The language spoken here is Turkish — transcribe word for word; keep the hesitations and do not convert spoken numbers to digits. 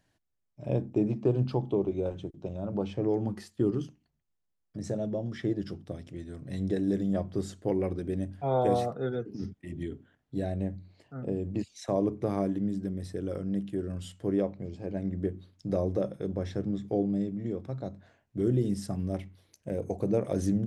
Evet, dediklerin çok doğru gerçekten. Yani başarılı olmak istiyoruz. Mesela ben bu şeyi de çok takip ediyorum. Engellilerin yaptığı sporlar da beni Aa, gerçekten çok evet. mutlu ediyor. Yani Evet. e, biz sağlıklı halimizde mesela örnek veriyorum spor yapmıyoruz. Herhangi bir dalda e, başarımız olmayabiliyor. Fakat böyle insanlar e, o kadar azimli